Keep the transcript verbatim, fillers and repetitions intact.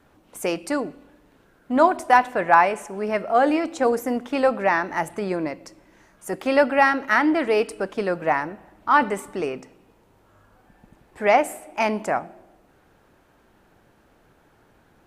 Say two. Note that for rice, we have earlier chosen kilogram as the unit. So kilogram and the rate per kilogram are displayed. Press enter.